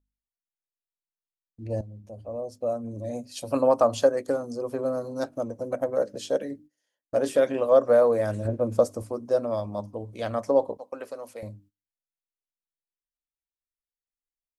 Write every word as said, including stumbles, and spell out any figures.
جامد ده. خلاص بقى، من ايه، شوف لنا مطعم شرقي كده ننزلوا فيه، بما ان احنا الاتنين بنحب الاكل الشرقي. ماليش في الاكل الغربي اوي يعني، ممكن فاست فود ده انا مطلوب يعني، اطلبه كل فين وفين.